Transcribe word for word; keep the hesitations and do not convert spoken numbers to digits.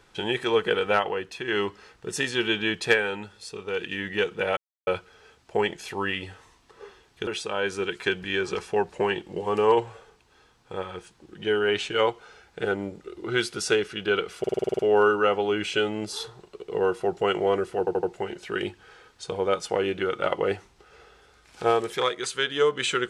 And you can look at it that way too, but it's easier to do ten so that you get that uh, zero point three. The other size that it could be is a four point one zero uh, gear ratio, and who's to say if you did it four revolutions or four point one or four point three. So that's why you do it that way. Um, if you like this video, be sure to